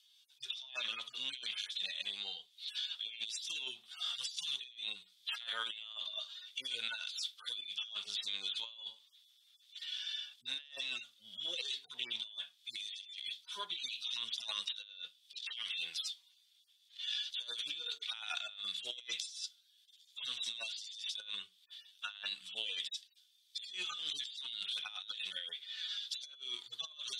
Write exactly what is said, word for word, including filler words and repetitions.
I'm not really interested in it anymore. I mean, it's still, I'm still doing Tagarina, but even that's pretty time consuming as well. And then, what is probably my biggest issue? It probably comes down to the champions. So if you look at um, Void's Constant Mercy system and Void, two hundred summons without legendary. So regardless